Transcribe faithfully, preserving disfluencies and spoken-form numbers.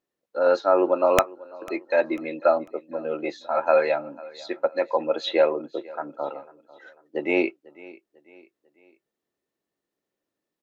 Eee, selalu menolak ketika diminta untuk menulis hal-hal yang sifatnya komersial untuk kantor. Jadi